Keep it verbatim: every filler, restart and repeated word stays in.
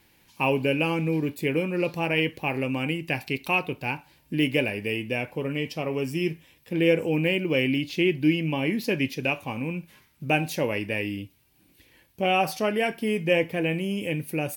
او د لا نورو څېړنو لپاره یې پارلماني تحقیقاتو ته لیږلی دی. د کورنۍ چارو وزیر کلیر اونیل ویلي چې دوی مایوسه دي چې دا قانون بند شوی دی. په استرالیا کې د کلني انفلاسیون